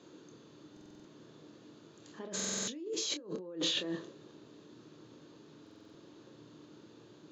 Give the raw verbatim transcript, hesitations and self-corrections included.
Расскажи еще больше.